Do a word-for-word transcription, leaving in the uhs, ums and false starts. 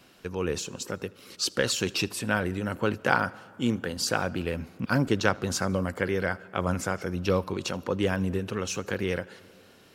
Le volée sono state spesso eccezionali, di una qualità impensabile, anche già pensando a una carriera avanzata di Djokovic, a un po' di anni dentro la sua carriera.